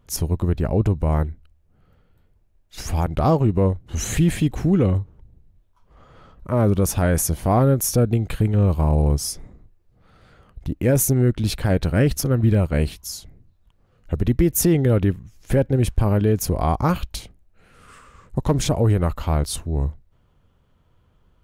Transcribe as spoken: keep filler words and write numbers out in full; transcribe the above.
Zurück über die Autobahn. Wir fahren darüber. Viel, viel cooler. Also das heißt, wir fahren jetzt da den Kringel raus. Die erste Möglichkeit rechts und dann wieder rechts. Aber die B zehn, genau, die fährt nämlich parallel zur A acht. Da kommst du auch hier nach Karlsruhe.